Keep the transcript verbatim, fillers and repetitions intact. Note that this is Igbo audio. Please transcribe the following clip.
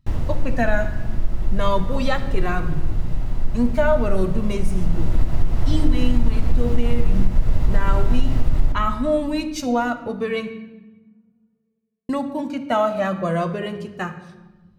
O kwetara na ọ bụ ya kere agbụ, nke a were odumezi Igbo iwe iwe toberi na wi ahụ nwa ịchụwa obere nnukwu nkịta ọhịa gwara obere nkịta